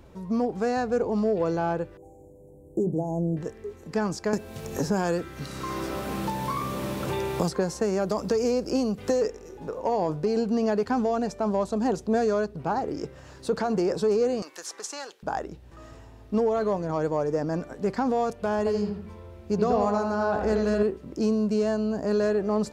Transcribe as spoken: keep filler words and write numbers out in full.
väver och målar ibland ganska så här, vad ska jag säga, det är inte avbildningar, det kan vara nästan vad som helst. Om jag gör ett berg så, kan det, så är det inte ett speciellt berg. Några gånger har det varit det, men det kan vara ett berg i Dalarna eller Indien eller någonstans.